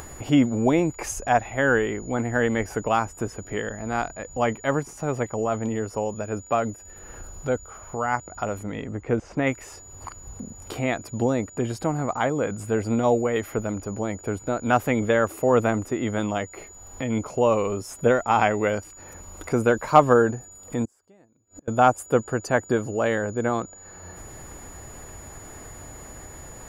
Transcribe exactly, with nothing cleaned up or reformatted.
he winks at Harry when Harry makes the glass disappear. And that, like, ever since I was like eleven years old, that has bugged the crap out of me, because snakes can't blink. They just don't have eyelids. There's no way for them to blink. There's no, nothing there for them to even like enclose their eye with, because they're covered in skin. That's the protective layer. They don't